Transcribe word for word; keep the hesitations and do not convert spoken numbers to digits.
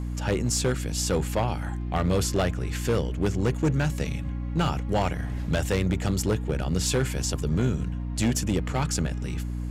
Titan's surface so far are most likely filled with liquid methane, not water. Methane becomes liquid on the surface of the moon due to the approximately